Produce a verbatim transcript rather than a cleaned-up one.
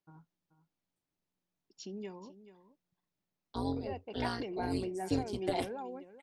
Trí nhớ. Có nghĩa là Ồ, cái cách là để mà ôi, mình làm siêu sao để trí mình tuệ. nhớ lâu ấy.